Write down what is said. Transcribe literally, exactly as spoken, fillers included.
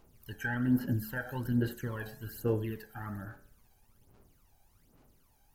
The Germans encircled and destroyed the Soviet armor.